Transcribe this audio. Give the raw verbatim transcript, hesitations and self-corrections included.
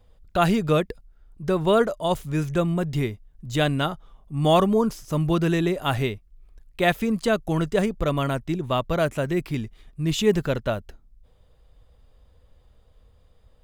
काही got the word of विज्डममध्ये, ज्यांना Mormons संबोधलेले आहे, कॅफीनच्या कोणत्याही प्रमाणातील वापराचा देखील निषेध करतात.